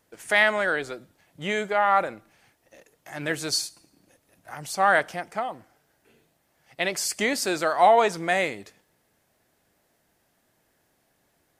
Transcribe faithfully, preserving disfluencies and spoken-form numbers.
the family, or is it you, God? And, and there's this, I'm sorry, I can't come. And excuses are always made.